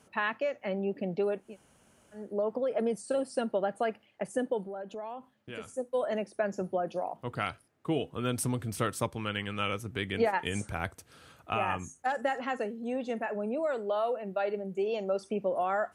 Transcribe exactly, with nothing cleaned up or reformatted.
packet and you can do it locally. I mean, it's so simple. That's like a simple blood draw. Yeah. It's a simple, inexpensive blood draw. Okay, cool. And then someone can start supplementing, and that has a big in- yes. impact. Um, yes, that, that has a huge impact. When you are low in vitamin D, and most people are,